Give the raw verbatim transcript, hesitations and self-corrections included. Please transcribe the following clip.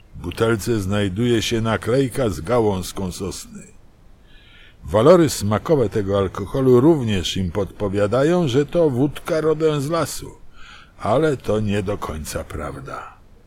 W butelce znajduje się naklejka z gałązką sosny. Walory smakowe tego alkoholu również im podpowiadają, że to wódka rodem z lasu, ale to nie do końca prawda.